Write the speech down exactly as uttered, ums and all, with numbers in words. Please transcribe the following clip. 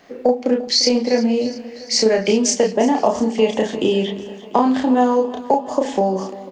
oproepsentrum hê, sodat dienste binne agt en veertig uur aangemeld, opgevolg